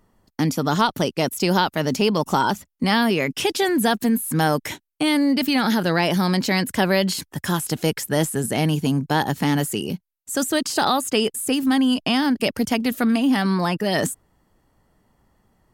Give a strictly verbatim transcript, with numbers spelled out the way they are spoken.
Until the hot plate gets too hot for the tablecloth. Now your kitchen's up in smoke. And if you don't have the right home insurance coverage, the cost to fix this is anything but a fantasy. So switch to Allstate, save money, and get protected from mayhem like this.